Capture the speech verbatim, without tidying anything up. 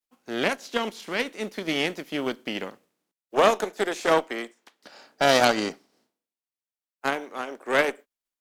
let's jump straight into the interview with Peter. Welcome to the show, Pete. Hey, how are you? I'm, I'm great.